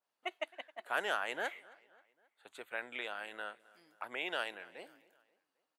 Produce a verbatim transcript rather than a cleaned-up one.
కానీ ఆయన such a friendly, ఆయన మెయిన్ ఆయన అండి